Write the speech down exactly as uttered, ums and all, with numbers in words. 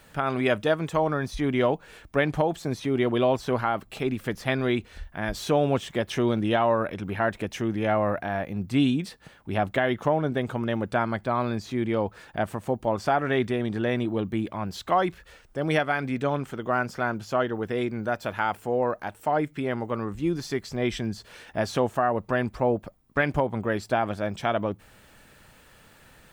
panel. We have Devin Toner in studio, Brent Pope's in studio. We'll also have Katie Fitzhenry. Uh, so much to get through in the hour. It'll be hard to get through the hour uh, indeed. We have Gary Cronin then coming in with Dan McDonald in studio uh, for Football Saturday. Damien Delaney will be on Skype. Then we have Andy Dunn for the Grand Slam Decider with Aidan. That's at half four. At five p.m. we're going to review the Six Nations uh, so far with Brent Pope, Brent Pope and Grace Davitt and chat about